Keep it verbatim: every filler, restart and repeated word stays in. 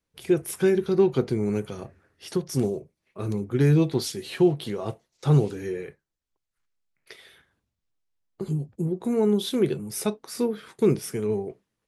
気が使えるかどうかっていうのもなんか、一つの、あの、グレードとして表記があったので、あの僕もあの趣味であのサックスを吹くんですけど、